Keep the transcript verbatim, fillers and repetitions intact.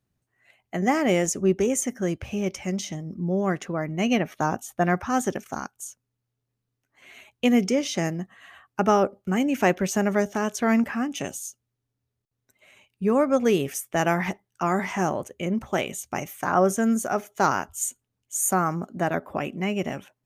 And that is, we basically pay attention more to our negative thoughts than our positive thoughts. In addition, about ninety-five percent of our thoughts are unconscious. Your beliefs that are, are held in place by thousands of thoughts, some that are quite negative.